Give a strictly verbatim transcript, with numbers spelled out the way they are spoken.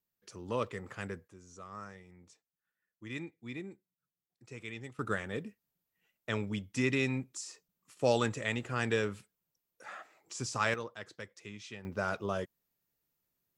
to look and kind of designed. We didn't we didn't take anything for granted, and we didn't fall into any kind of societal expectation that like